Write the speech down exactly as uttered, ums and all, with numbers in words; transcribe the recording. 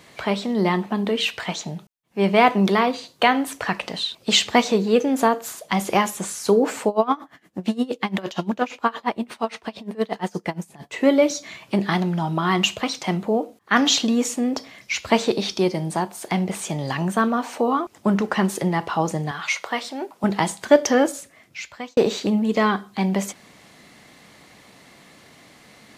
Sprechen lernt man durch Sprechen. Wir werden gleich ganz praktisch. Ich spreche jeden Satz als erstes so vor, wie ein deutscher Muttersprachler ihn vorsprechen würde, also ganz natürlich in einem normalen Sprechtempo. Anschließend spreche ich dir den Satz ein bisschen langsamer vor und du kannst in der Pause nachsprechen. Und als drittes spreche ich ihn wieder ein bisschen